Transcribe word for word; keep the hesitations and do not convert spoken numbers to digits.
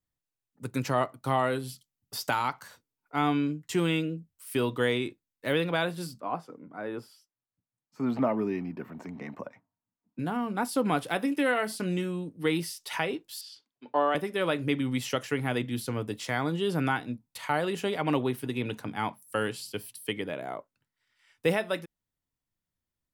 The contra- car's stock um, tuning feel great. Everything about it is just awesome. I just so there's not really any difference in gameplay. No, not so much. I think there are some new race types, or I think they're like maybe restructuring how they do some of the challenges. I'm not entirely sure. I want to wait for the game to come out first to f- figure that out. They had like